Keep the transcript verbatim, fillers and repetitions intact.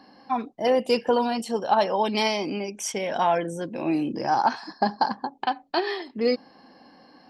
Tamam, evet, yakalamaya çalı Ay, o ne ne şey arıza bir oyundu ya. Direkt